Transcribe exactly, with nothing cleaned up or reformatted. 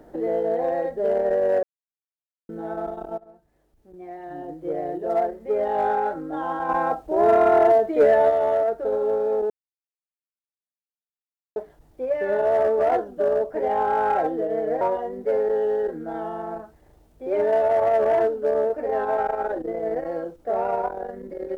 ledina, nedėlios diena po pietų. Tėvas dukrelį randina, tėvas dukrelį skandina.